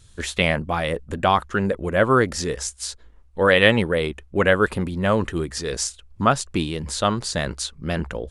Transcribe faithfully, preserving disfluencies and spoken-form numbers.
understand by it the doctrine that whatever exists, or at any rate whatever can be known to exist, must be in some sense mental.